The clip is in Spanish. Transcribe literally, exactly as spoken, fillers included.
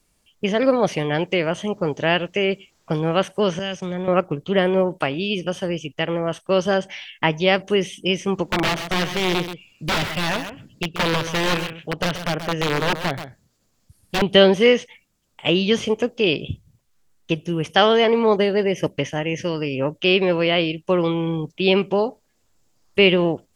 Es algo emocionante, vas a encontrarte con nuevas cosas, una nueva cultura, un nuevo país, vas a visitar nuevas cosas. Allá pues es un poco más fácil viajar y conocer otras partes de Europa. Entonces, ahí yo siento que, que tu estado de ánimo debe de sopesar eso de, ok, me voy a ir por un tiempo, pero